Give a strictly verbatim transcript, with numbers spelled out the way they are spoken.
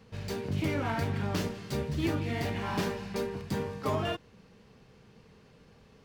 Here I come, you can't hide.